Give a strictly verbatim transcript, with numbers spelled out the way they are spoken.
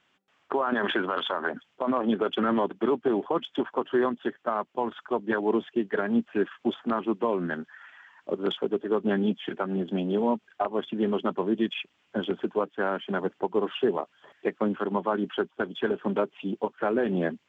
Kłaniam się z Warszawy. Ponownie zaczynamy od grupy uchodźców koczujących na polsko-białoruskiej granicy w Usnarzu Dolnym. Od zeszłego tygodnia nic się tam nie zmieniło, a właściwie można powiedzieć, że sytuacja się nawet pogorszyła. Jak poinformowali przedstawiciele Fundacji Ocalenie,